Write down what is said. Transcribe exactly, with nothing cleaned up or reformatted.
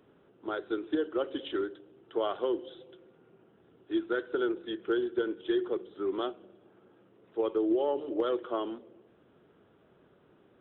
my sincere gratitude to our host, His Excellency President Jacob Zuma, for the warm welcome